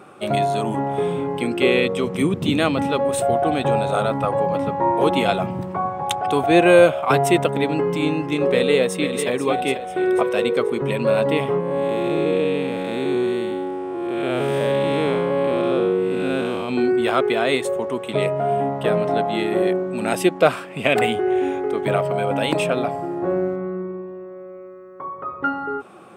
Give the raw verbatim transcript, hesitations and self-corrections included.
ज़रूर, क्योंकि जो व्यू थी ना, मतलब उस फ़ोटो में जो नज़ारा था वो मतलब बहुत ही आला। तो फिर आज से तकरीबन तीन दिन पहले ऐसे ही डिसाइड हुआ कि अफ्तारी का कोई प्लान बनाते हैं। हम यहाँ पे आए इस फ़ोटो के लिए, क्या मतलब ये मुनासिब था या नहीं, तो फिर आप हमें बताइए इंशाल्लाह।